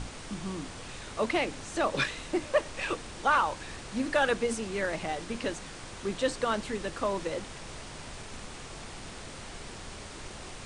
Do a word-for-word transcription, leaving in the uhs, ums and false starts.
Mm-hmm. Okay, so, wow, you've got a busy year ahead because we've just gone through the COVID.